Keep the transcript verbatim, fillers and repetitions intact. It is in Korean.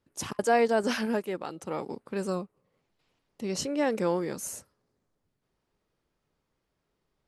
자잘자잘하게 많더라고. 그래서 되게 신기한 경험이었어.